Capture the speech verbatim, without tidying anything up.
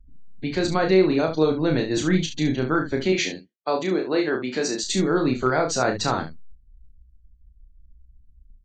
Because my daily upload limit is reached due to verification, I'll do it later because it's too early for outside time.